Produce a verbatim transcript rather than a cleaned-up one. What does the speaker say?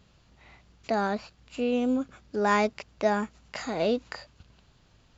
Does Jim like the cake?